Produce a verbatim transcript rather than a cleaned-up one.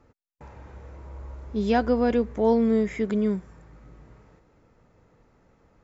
я говорю полную фигню